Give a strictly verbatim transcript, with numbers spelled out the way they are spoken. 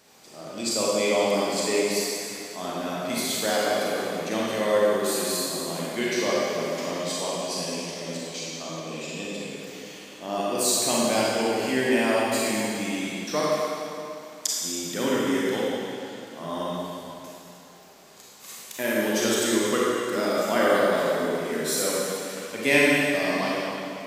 Uh, at least I've made all my mistakes on uh, piece of scrap I took from the junkyard versus on my good truck that I'm trying to swap this engine transmission combination into. Uh, let's come back over here now to the truck, the donor vehicle. Um, and we'll just do a quick uh, fire up over here. So again,